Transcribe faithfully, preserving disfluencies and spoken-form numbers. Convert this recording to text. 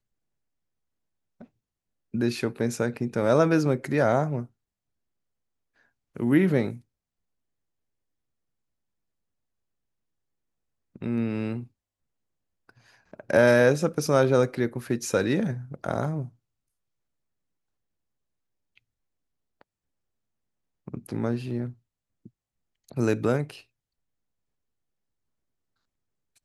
Deixa eu pensar aqui então. Ela mesma cria a arma. Riven. Hum, é, essa personagem ela cria com feitiçaria? A arma? Não tem magia. LeBlanc?